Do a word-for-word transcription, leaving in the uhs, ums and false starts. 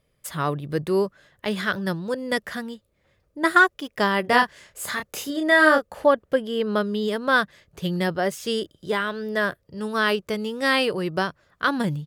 ꯁꯥꯎꯔꯤꯕꯗꯨ ꯑꯩꯍꯥꯛꯅ ꯃꯨꯟꯅ ꯈꯪꯢ ꯫ ꯅꯍꯥꯛꯀꯤ ꯀꯥꯔꯗ ꯁꯥꯊꯤꯅ ꯈꯣꯠꯄꯒꯤ ꯃꯃꯤ ꯑꯃ ꯊꯦꯡꯅꯕ ꯑꯁꯤ ꯌꯥꯝꯅ ꯅꯨꯡꯉꯥꯏꯇꯅꯤꯡꯉꯥꯏ ꯑꯣꯏꯕ ꯑꯃꯅꯤ ꯫